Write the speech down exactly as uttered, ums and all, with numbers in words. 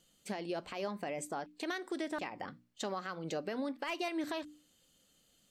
ایتالیا پیام فرستاد که من کودتا کردم. شما همونجا بمون و اگر میخوای